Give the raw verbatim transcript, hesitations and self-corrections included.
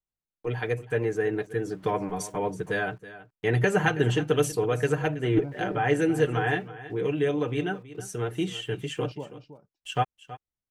والحاجات التانية زي انك تنزل تقعد مع اصحابك بتاع. يعني كذا حد، مش انت بس، والله كذا حد ابقى عايز انزل معاه ويقول لي يلا بينا، بس ما فيش ما فيش وقت. مش